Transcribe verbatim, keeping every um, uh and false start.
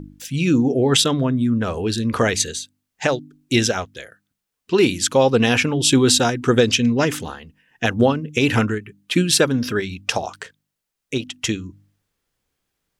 If you or someone you know is in crisis, help is out there. Please call the National Suicide Prevention Lifeline at one eight hundred two seven three talk eight two.